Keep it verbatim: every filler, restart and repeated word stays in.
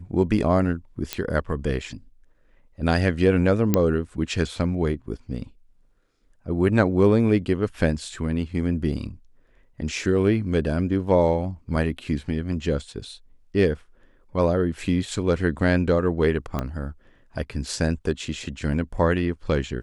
will be honored with your approbation. And I have yet another motive which has some weight with me. I would not willingly give offense to any human being, and surely Madame Duval might accuse me of injustice, if, while I refuse to let her granddaughter wait upon her, I consent that she should join a party of pleasure